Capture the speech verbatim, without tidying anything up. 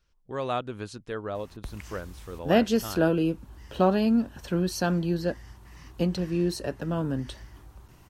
We're allowed to visit their relatives and friends for the They're last just time. Slowly plodding through some user interviews at the moment.